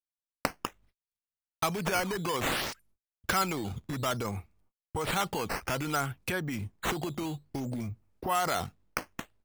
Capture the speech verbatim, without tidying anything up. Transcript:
Abuja, Lagos, Kano, Ibadan, Port Harcourt, Kaduna, Kebbi, Sokoto, Ogun, Kwara.